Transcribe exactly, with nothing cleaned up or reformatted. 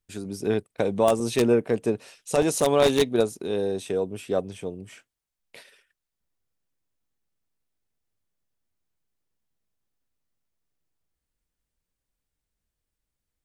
Biz evet ka- bazı şeyleri kaliteli. Sadece Samurai Jack biraz e, şey olmuş, yanlış olmuş.